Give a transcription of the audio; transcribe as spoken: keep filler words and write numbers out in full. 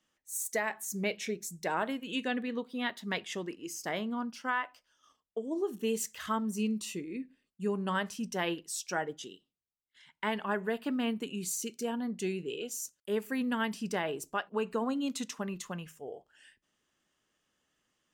stats, metrics, data that you're going to be looking at to make sure that you're staying on track. All of this comes into your ninety-day strategy. And I recommend that you sit down and do this every ninety days, but we're going into twenty twenty-four.